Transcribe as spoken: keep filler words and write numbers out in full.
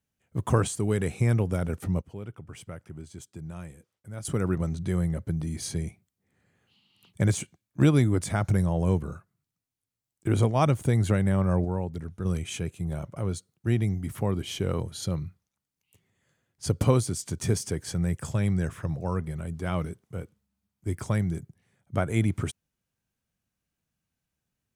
Of course, the way to handle that from a political perspective is just deny it. And that's what everyone's doing up in D C. And it's really what's happening all over. There's a lot of things right now in our world that are really shaking up. I was reading before the show some supposed statistics, and they claim they're from Oregon. I doubt it, but they claim that about eighty percent